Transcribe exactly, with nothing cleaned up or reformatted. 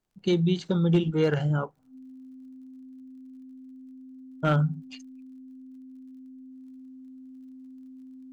के बीच का middle where है आप। हाँ